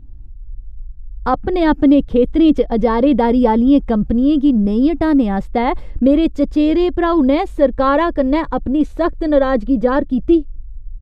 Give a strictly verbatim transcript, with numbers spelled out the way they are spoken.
अपने अपने खेतरें च अजारेदारी आह्लियें कंपनियें गी नेईं हटाने आस्तै मेरे चचेरे भ्राऊ ने सरकारा कन्नै अपनी सख्त नराजगी जाह्‌र कीती।